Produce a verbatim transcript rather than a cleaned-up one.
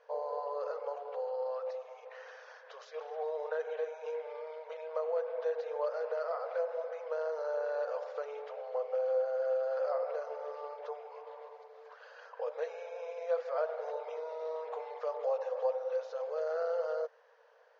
تسرون إليهم بالمودة وأنا أعلم بما أخفيتم وما أعلنتم ومن يفعله منكم فقد ضل سواء